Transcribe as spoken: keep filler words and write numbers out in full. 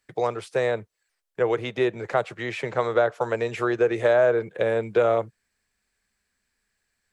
people understand, you know, what he did and the contribution coming back from an injury that he had. And, and, uh,